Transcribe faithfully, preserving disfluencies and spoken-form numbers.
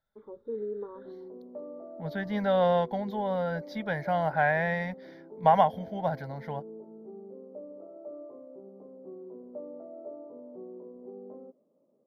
好顺利吗？我最近的工作基本上还马马虎虎吧，只能说。